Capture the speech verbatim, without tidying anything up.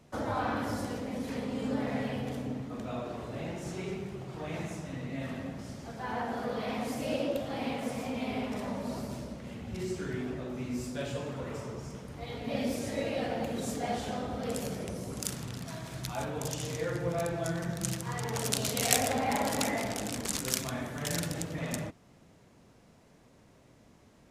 Promise to continue learning about the landscape, plants, and animals. About the landscape, plants, and animals. And history of these special places. And history of these special places. I will share what I learned. I will share what I learned with my friends and family.